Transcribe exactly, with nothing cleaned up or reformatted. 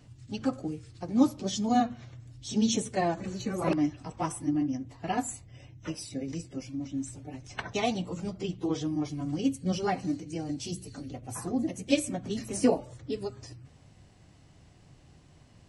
Никакой. Одно сплошное химическое разочарование. Опасный момент. Раз. И все. Здесь тоже можно собрать. Чайник внутри тоже можно мыть. Но желательно это делаем чистиком для посуды. А теперь смотрите. Все. И вот...